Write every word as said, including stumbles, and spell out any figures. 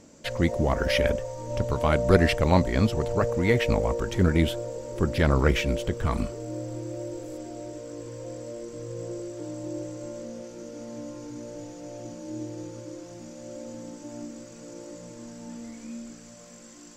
Creek watershed to provide British Columbians with recreational opportunities for generations to come.